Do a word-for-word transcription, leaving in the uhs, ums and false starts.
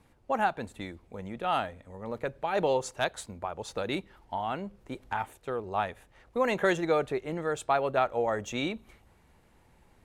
What happens to you when you die? And we're going to look at Bible text and Bible study on the afterlife. We want to encourage you to go to inverse bible dot org